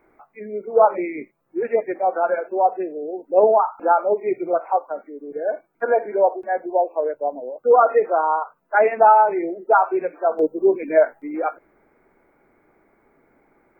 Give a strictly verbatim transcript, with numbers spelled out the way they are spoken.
ပြည်သူလူထုကနေရွေးချယ်တင်မြှောက်ထားတဲ့အစိုးရသစ်ကိုလုံးဝရာနှုန်းပြည့်သူတို့ထောက်ခံကြိုးလို့တယ်ဆက်လက်ပြီးတော့ပြည်내ပူးပေါင်းဆောင်ရွက်သွားမှာပေါ့အစိုးရသစ်ကတိုင်းရင်းသားတွေကိုဦးစားပေးတဲ့ကြောင့်မို့သူတို့အနေနဲ့ဒီ